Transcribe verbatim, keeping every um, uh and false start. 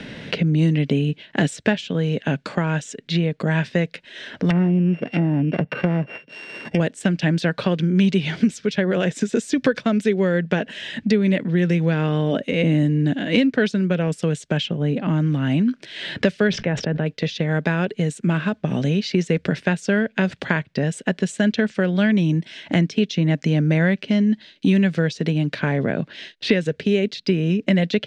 community, especially across geographic lines and across what sometimes are called mediums, which I realize is a super clumsy word, but doing it really well in in person, but also especially online. The first guest I'd like to share about is Maha Bali. She's a professor of practice at the Center for Learning and Teaching at the American University in Cairo. She has a P H D in education